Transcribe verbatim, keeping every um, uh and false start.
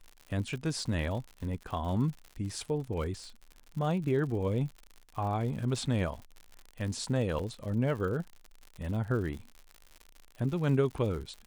answered the snail in a calm, peaceful voice. "My dear boy, I am a snail, and snails are never in a hurry." And the window closed.